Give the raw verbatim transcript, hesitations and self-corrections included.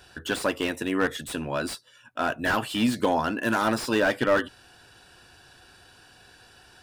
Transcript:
just like Anthony Richardson was. Uh, now he's gone, and honestly, I could argue